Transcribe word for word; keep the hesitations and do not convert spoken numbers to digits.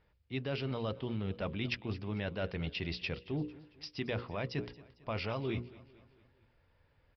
И даже на латунную табличку с двумя датами через черту с тебя хватит, пожалуй.